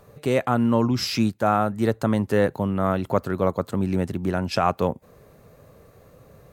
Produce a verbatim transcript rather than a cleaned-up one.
che hanno l'uscita direttamente con il quattro virgola quattro millimetri bilanciato.